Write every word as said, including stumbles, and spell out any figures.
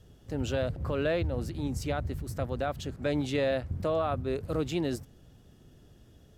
Tym, że kolejną z inicjatyw ustawodawczych będzie to, aby rodziny z